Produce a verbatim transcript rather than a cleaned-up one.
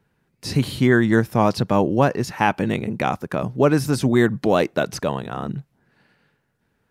to hear your thoughts about what is happening in Gothica. What is this weird blight that's going on?